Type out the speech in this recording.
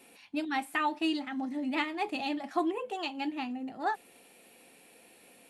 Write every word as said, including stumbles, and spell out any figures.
Nhưng mà sau khi làm một thời gian á thì em lại không thích cái ngành ngân hàng này nữa.